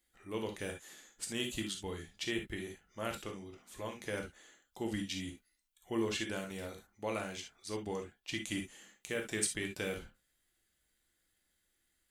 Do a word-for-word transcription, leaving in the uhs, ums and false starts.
Lovake, Snake Hips Boy, cé pé, Márton úr, Flanker, Kovicsi, Holosi Dániel, Balázs, Zobor, Csiki, Kertész Péter,